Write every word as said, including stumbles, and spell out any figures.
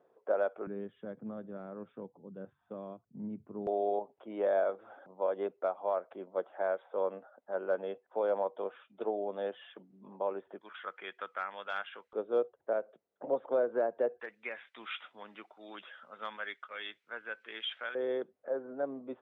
települések, nagyvárosok, Odessa, Dnipro, Kijev, vagy éppen Harkiv vagy Herson elleni folyamatos drón és balisztikus rakétatámadások között. Tehát Moszkva ezzel tett egy gesztust, mondjuk úgy, az amerikai vezetés felé. Ez nem biztos,